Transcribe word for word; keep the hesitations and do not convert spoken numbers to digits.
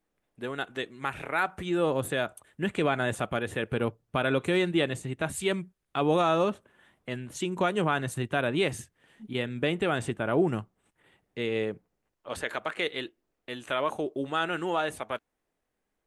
de una, de, más rápido, o sea, no es que van a desaparecer, pero para lo que hoy en día necesitas cien abogados, en cinco años van a necesitar a diez y en veinte van a necesitar a uno. Eh, o sea, capaz que el, el trabajo humano no va a desaparecer,